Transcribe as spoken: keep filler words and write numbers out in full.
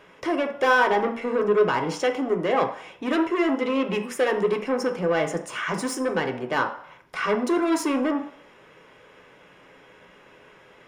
못하겠다라는 표현으로 말을 시작했는데요. 이런 표현들이 미국 사람들이 평소 대화에서 자주 쓰는 말입니다. 단조로울 수 있는